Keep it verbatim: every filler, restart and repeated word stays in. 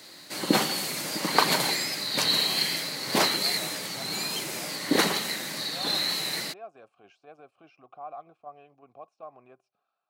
Sehr, sehr frisch, sehr, sehr frisch. Lokal angefangen irgendwo in Potsdam und jetzt